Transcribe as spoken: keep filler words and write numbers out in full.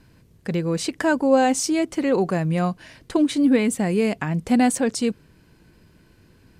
그리고 시카고와 시애틀을 오가며 통신회사의 안테나 설치